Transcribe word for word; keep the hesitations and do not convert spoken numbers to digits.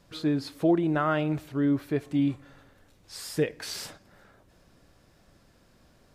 verses forty-nine through fifty-six.